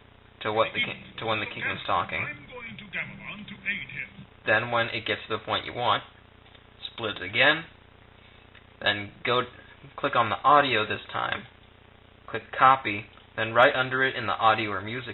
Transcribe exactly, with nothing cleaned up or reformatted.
to what the to when the kingdom's talking. Then when it gets to the point you want, split it again. Then go click on the audio this time. Click copy. Then right under it in the audio or music